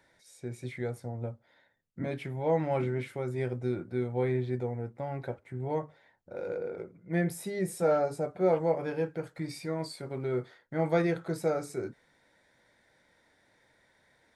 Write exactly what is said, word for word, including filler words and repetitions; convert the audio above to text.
ces situations-là. Mais tu vois, moi, je vais choisir de, de voyager dans le temps, car tu vois, euh, même si ça, ça peut avoir des répercussions sur le... Mais on va dire que ça,